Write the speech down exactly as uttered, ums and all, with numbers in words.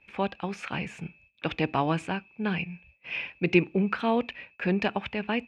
sofort ausreißen. Doch der Bauer sagt nein. Mit dem Unkraut könnte auch der Weizen